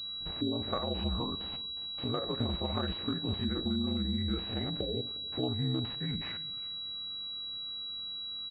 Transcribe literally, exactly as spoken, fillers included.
one thousand hertz. So that becomes the highest frequency that we really need to sample for human speech.